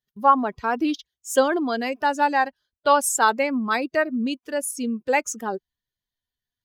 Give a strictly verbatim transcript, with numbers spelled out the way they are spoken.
वा मठाधीश सण मनयता जाल्यार तो सादें माइटर मित्र सिम्प्लेक्स घालता.